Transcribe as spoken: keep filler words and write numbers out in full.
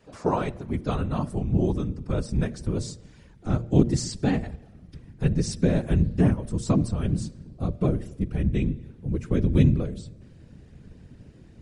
pride that we've done enough or more than the person next to us, uh, or despair, and despair and doubt, or sometimes uh, both, depending on which way the wind blows.